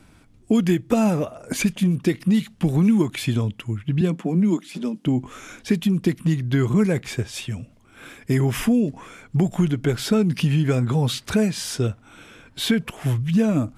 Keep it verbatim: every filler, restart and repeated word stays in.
Au départ, c'est une technique pour nous occidentaux, je dis bien pour nous occidentaux, c'est une technique de relaxation. Et au fond, beaucoup de personnes qui vivent un grand stress se trouvent bien